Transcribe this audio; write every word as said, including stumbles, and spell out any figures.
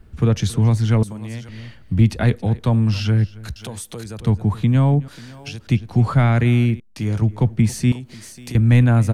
povedať, či súhlasíš alebo nie, byť aj o tom, že kto stojí za tou kuchyňou, že tí kuchári, tie rukopisy, tie mená za